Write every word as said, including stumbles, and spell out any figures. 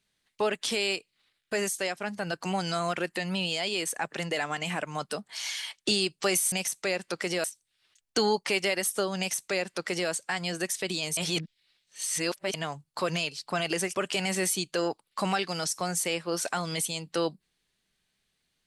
porque pues estoy afrontando como un nuevo reto en mi vida y es aprender a manejar moto. Y pues un experto que llevas, tú que ya eres todo un experto, que llevas años de experiencia, y sí, bueno, con él, con él es el porque necesito como algunos consejos, aún me siento